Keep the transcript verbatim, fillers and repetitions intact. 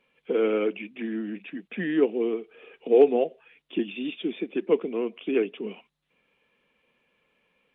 euh, du, du, du pur euh, roman qui existe à cette époque dans notre territoire.